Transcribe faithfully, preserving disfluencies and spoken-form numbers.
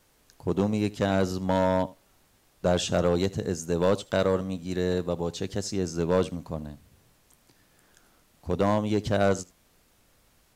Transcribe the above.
کدوم یکی از ما در شرایط ازدواج قرار میگیره و با چه کسی ازدواج میکنه؟ کدام یکی از